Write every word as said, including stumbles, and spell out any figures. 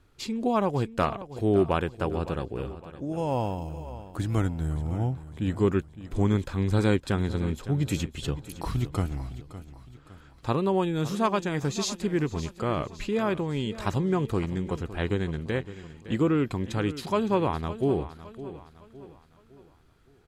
신고하라고 했다고 말했다고 하더라고요. 우와, 거짓말했네요. 이거를 보는 당사자 입장에서는 속이 뒤집히죠. 그러니까요. 다른 어머니는 수사 과정에서 씨씨티비를 보니까 피해 아동이 다섯 명 더 있는 것을 발견했는데 이거를 경찰이 추가 조사도 안 하고